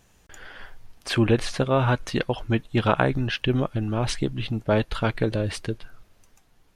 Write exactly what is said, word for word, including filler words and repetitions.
Zu letzterer hat sie auch mit ihrer eigenen Stimme einen maßgeblichen Beitrag geleistet.